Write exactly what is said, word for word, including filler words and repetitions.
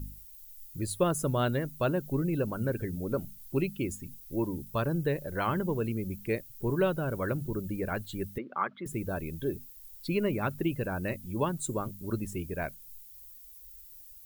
விசுவாசமான பல குறுநில மன்னர்கள் மூலம் புலிகேசி ஒரு பரந்த இராணுவ வலிமை மிக்க பொருளாதார வளம் பொருந்திய இராச்சியத்தை ஆட்சி செய்தார் என்று சீன யாத்ரீகரான யுவான்சுவாங் உறுதி செய்கிறார்.